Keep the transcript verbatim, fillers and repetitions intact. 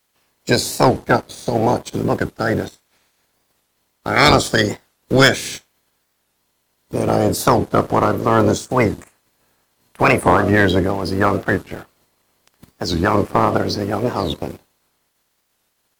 just soaked up so much, and look at Titus. I honestly wish that I had soaked up what I've learned this week twenty-five years ago as a young preacher, as a young father, as a young husband.